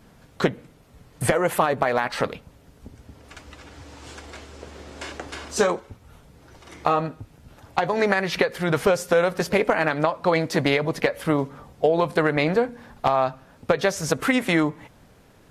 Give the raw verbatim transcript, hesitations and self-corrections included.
could verify bilaterally. So um, I've only managed to get through the first third of this paper, and I'm not going to be able to get through all of the remainder. Uh, but just as a preview,